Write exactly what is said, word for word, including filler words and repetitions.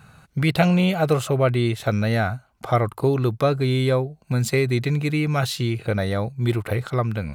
बिथांनि आदर्शवादी साननाया भारतखौ लोब्बा गैयैयाव मोनसे दैदेनगिरि मासि होनायाव मिरुथाय खालामदों।